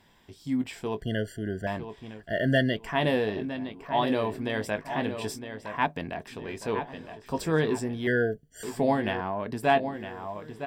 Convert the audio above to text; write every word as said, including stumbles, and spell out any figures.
a huge Filipino food event, Filipino food and then it kind of, and then it all I know from there is that it kind of just happened actually. So Cultura is in year four now. Does that,